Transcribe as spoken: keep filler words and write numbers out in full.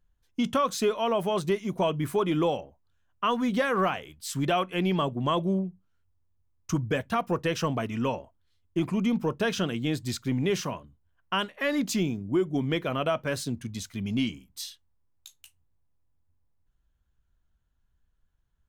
E talk say all of us dey equal before the law and we get rights without any magu-magu to better protection by the law, including protection against discrimination and anything wey go make another person to discriminate.